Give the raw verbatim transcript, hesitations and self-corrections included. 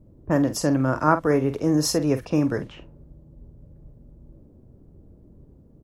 independent cinema operated in the city of Cambridge.